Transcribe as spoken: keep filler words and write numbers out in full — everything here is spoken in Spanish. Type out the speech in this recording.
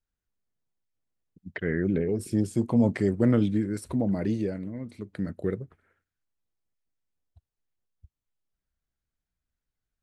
Increíble, ¿eh? Sí, es como que, bueno, el- es como amarilla, ¿no? Es lo que me acuerdo.